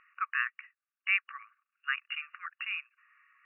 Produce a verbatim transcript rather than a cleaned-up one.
Quebec, April nineteen fourteen.